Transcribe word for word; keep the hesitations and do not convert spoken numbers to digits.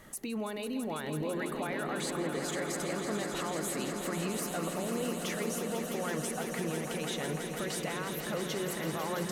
S B one eighty-one will require our school districts to implement policy for use of only traceable forms of communication for staff, coaches, and volunteers